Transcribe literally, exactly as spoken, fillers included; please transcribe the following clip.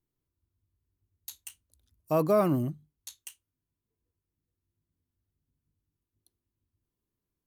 ọgọ́rùn-ún